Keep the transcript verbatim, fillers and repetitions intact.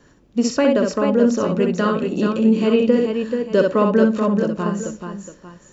Despite the problems or breakdown, he inherited the problem from the past.